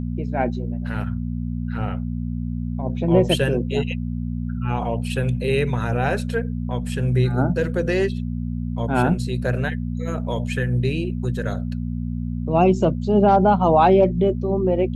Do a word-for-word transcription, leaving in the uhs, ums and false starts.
किस राज्य में है? हाँ हाँ। ऑप्शन दे सकते ऑप्शन हो क्या? ए। हाँ, option A Maharashtra, option B हाँ उत्तर प्रदेश, ऑप्शन हाँ। सी कर्नाटक, ऑप्शन डी गुजरात। भाई सबसे ज्यादा हवाई अड्डे तो मेरे